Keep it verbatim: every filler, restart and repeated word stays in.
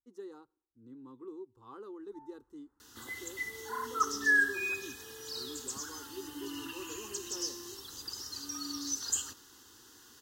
ಜಯ, ನಿಮ್ ಮಗಳು ಬಹಳ ಒಳ್ಳೆ ವಿದ್ಯಾರ್ಥಿ.